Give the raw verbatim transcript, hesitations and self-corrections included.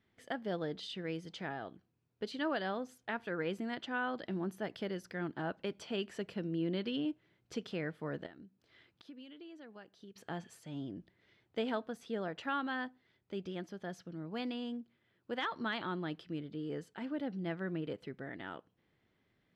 takes a village to raise a child. But you know what else? After raising that child, and once that kid is grown up, it takes a community to care for them. Communities are what keeps us sane. They help us heal our trauma. They dance with us when we're winning. Without my online communities, I would have never made it through burnout.